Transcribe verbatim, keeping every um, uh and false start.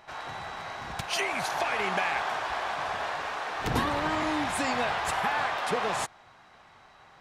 She's fighting back. Bruising attack to the